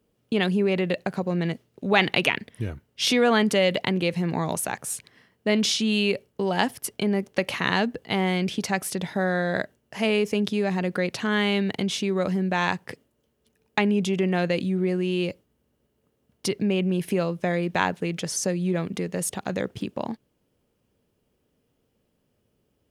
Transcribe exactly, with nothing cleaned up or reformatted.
you know, he waited a couple of minutes, went again. Yeah. She relented and gave him oral sex. Then she left in the, the cab and he texted her, hey, thank you, I had a great time. And she wrote him back, I need you to know that you really d- made me feel very badly just so you don't do this to other people.